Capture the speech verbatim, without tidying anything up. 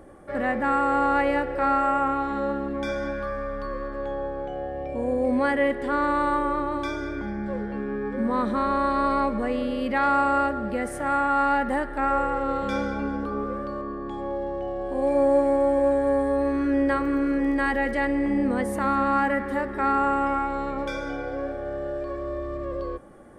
प्रदायका ओमर्था महावैराग्यसाधका ॐ नं नरजन्मसार्थका